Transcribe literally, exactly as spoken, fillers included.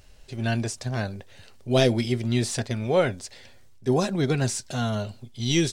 even understand why we even use certain words. The word we're going to uh, use